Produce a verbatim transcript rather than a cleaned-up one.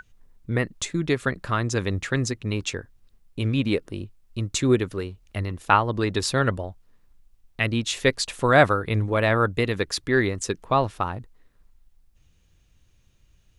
meant two different kinds of intrinsic nature, immediately, intuitively, and infallibly discernible, and each fixed forever in whatever bit of experience it qualified.